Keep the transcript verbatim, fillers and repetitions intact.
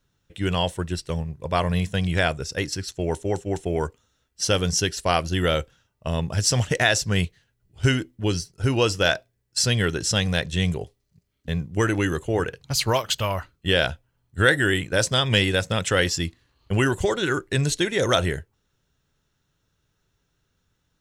you an offer just on about on anything you have. That's eight six four, four four four, seven six five zero. Um, I had somebody ask me who was who was that singer that sang that jingle, and where did we record it? That's Rockstar. Yeah, Gregory. That's not me. That's not Tracy. And we recorded it in the studio right here.